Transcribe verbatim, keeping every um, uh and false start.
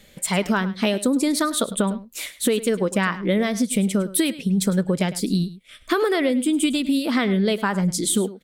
财团还有中间商手中，所以这个国家仍然是全球最贫穷的国家之一。他们的人均 G D P 和人类发展指数